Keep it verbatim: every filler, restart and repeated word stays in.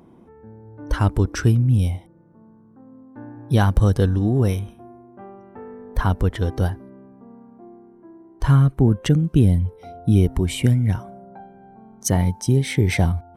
它不吹灭；压迫的芦苇，它不折断。它不争辩，也不喧嚷，在街市上